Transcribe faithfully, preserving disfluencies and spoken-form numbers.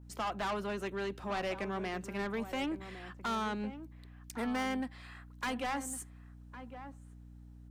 thought that was always like really poetic and romantic and everything. Um, and then I guess, I guess.